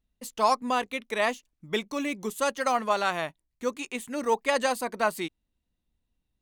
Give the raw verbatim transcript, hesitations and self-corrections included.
Stock market crash ਬਿਲਕੁਲ ਹੀ ਗੁੱਸਾ ਚੜ੍ਹਾਉਣ ਵਾਲਾ ਹੈ ਕਿਉਂਕਿ ਇਸ ਨੂੰ ਰੋਕਿਆ ਜਾ ਸਕਦਾ ਸੀ।